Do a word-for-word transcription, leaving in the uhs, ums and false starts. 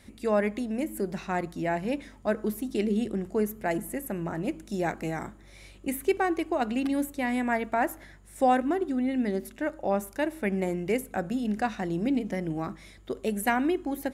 Security में सुधार किया है और उसी के लिए ही उनको इस प्राइज़ से सम्मानित किया गया। इसके बाद देखो अगली न्यूज़ क्या है हमारे पास, former union minister Oscar Fernandes, अभी इनका हाल ही में निधन हुआ। तो एग्ज़ाम में पूछ सकते